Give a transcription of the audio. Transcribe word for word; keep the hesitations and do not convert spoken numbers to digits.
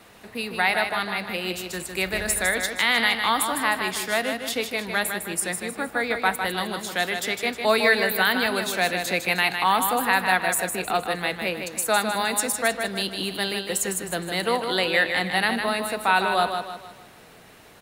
right up on my page. Just give it a search. And I also have a shredded chicken recipe. So if you prefer your pastelón with shredded chicken or your lasagna with shredded chicken, I also have that recipe up in my page. So I'm going to spread the meat evenly. This is the middle layer, and then I'm going to follow up